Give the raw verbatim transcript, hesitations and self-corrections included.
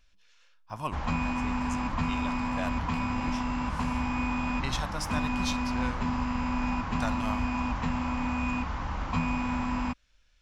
Hát valóban tehát létezik életük elnökén is. És hát aztán egy kicsit uh, utána